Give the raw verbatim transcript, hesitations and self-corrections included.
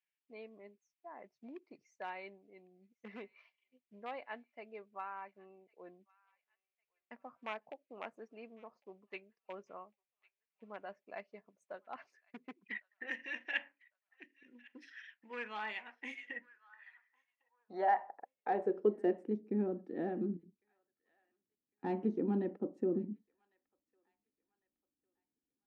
nehmen, ins ja, ins Mutigsein, in Neuanfänge wagen und einfach mal gucken, was das Leben noch so bringt, außer immer das gleiche Hamsterrad. Wohl wahr, ja. Ja, also grundsätzlich gehört, ähm, eigentlich immer 'ne Portion